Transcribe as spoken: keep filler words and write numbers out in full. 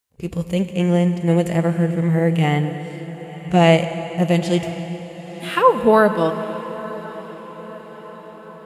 People think England, no one's ever heard from her again, but eventually... How horrible.